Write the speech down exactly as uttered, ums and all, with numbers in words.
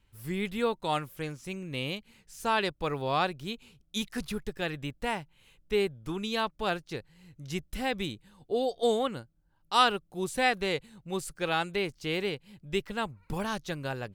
Video conferencing ने साढ़े परोआर गी इकजुट करी दित्ता ऐ ते दुनिया भर च जित्थै बी ओह् होन, हर कुसै दे मुस्करांदे चेह्‌रे दिक्खना बड़ा चंगा लग्गेआ।